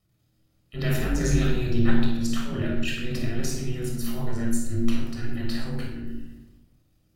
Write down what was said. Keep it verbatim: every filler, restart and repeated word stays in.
In der Fernsehserie "Die nackte Pistole" spielte er Leslie Nielsens Vorgesetzten Captain Ed Houghton.